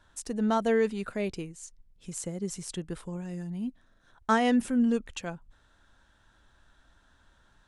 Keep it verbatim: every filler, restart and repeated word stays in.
"To the mother of Eucrates," he said as he stood before Ione, "I am from Leuctra."